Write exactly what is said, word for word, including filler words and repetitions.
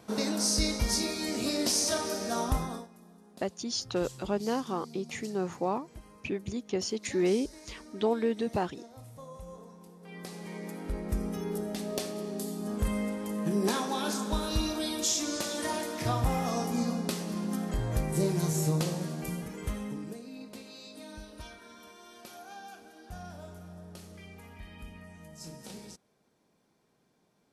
Baptiste Renard est une voie publique située dans le de Paris.